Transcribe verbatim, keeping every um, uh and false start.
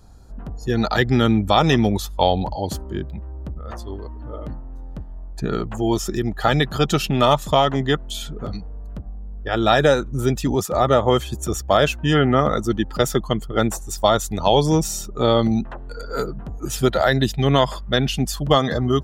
sie einen eigenen Wahrnehmungsraum ausbilden. Also äh, der, wo es eben keine kritischen Nachfragen gibt. Ähm, ja, leider sind die U S A da häufig das Beispiel, ne? Also die Pressekonferenz des Weißen Hauses. Ähm, äh, es wird eigentlich nur noch Menschen Zugang ermöglicht,